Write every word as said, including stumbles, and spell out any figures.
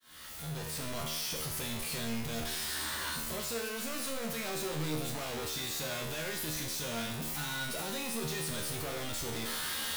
a bit too much, I think, and uh, also there's also one thing I was going to bring up as well, which is uh, there is this concern, and I think it's legitimate, to be quite honest with you,